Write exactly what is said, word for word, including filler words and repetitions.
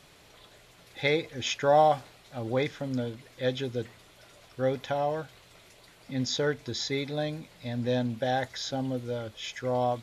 hay, straw away from the edge of the grow tower. Insert the seedling and then back some of the straw